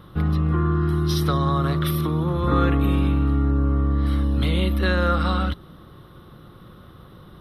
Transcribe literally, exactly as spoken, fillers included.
staan ek voor U met 'n hart